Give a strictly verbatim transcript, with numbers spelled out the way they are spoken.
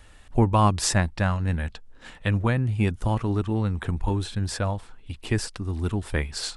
Poor Bob sat down in it, and when he had thought a little and composed himself, he kissed the little face.